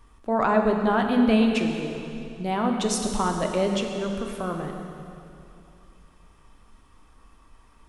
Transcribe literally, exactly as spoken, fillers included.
For I would not endanger you, now just upon the edge of your preferment.